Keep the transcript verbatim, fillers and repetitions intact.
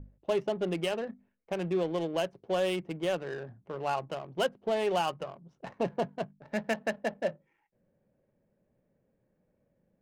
play something together, kind of do a little let's play together for Loud Thumbs. Let's play Loud Thumbs.